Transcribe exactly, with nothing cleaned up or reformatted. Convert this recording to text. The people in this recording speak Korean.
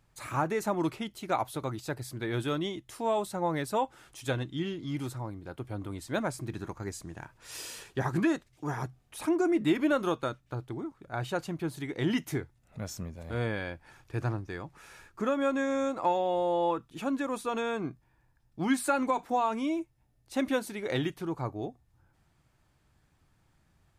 사 대 삼으로 케이티가 앞서가기 시작했습니다. 여전히 투아웃 상황에서 주자는 일, 이 루 상황입니다. 또 변동이 있으면 말씀드리도록 하겠습니다. 야, 근데 와, 상금이 네 배나 늘었다고요? 아시아 챔피언스리그 엘리트. 맞습니다. 예. 네, 대단한데요. 그러면은 어, 현재로서는 울산과 포항이 챔피언스리그 엘리트로 가고